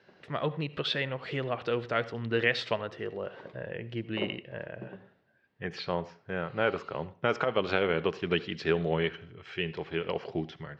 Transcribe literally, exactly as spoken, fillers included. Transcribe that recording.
maar ook niet per se nog heel hard overtuigd om de rest van het hele uh, Ghibli... Uh, Interessant, ja. Nee, dat kan. Nou, het kan wel eens hebben dat je, dat je iets heel mooi vindt of, heel, of goed, maar